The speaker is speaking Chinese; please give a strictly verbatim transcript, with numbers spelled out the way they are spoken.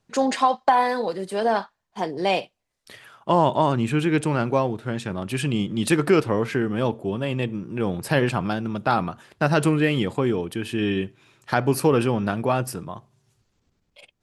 中超班，我就觉得很累。哦哦，你说这个中南瓜，我突然想到，就是你你这个个头是没有国内那那种菜市场卖那么大嘛？那它中间也会有就是还不错的这种南瓜子吗？